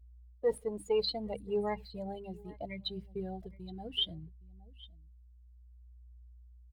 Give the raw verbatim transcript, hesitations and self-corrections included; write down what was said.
The sensation that you are feeling is the energy field of the emotion.